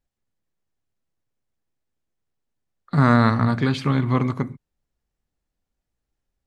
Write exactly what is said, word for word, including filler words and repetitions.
آه انا كلاش رويال برضه كنت.